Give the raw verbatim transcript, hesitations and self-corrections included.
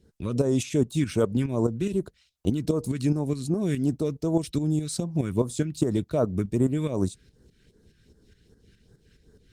Вода еще тише обнимала берег, и не то от водяного зноя, не то от того, что у нее самой во всем теле как бы переливалось